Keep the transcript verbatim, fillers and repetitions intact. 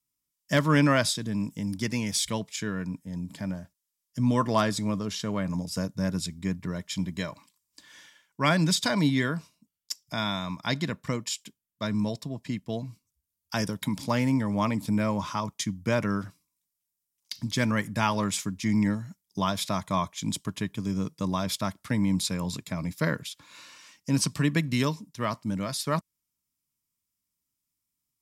ever interested in in getting a sculpture and, and kind of immortalizing one of those show animals, that that is a good direction to go. Ryan, this time of year, um, I get approached by multiple people either complaining or wanting to know how to better generate dollars for junior livestock auctions, particularly the, the livestock premium sales at county fairs. And it's a pretty big deal throughout the Midwest. Throughout